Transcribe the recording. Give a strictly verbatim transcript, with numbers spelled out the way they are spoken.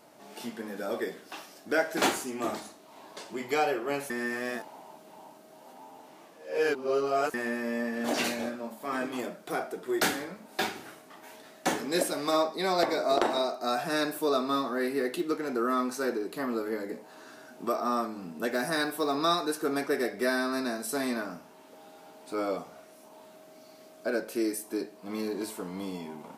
keeping it out. Okay, back to the sea moss. We got it rinsed. And I'm gonna find me a pot to put in. And this amount, you know, like a, a, a handful amount right here. I keep looking at the wrong side. The camera's over here again. But um, like a handful amount. This could make like a gallon and so, you know. So I gotta taste it. I mean, it's for me.